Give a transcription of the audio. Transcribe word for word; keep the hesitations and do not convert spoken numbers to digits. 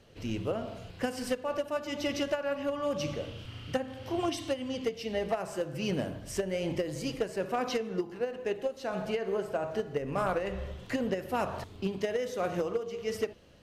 ca să se poată face cercetare arheologică. Dar cum își permite cineva să vină, să ne interzică să facem lucrări pe tot șantierul ăsta atât de mare, când de fapt interesul arheologic este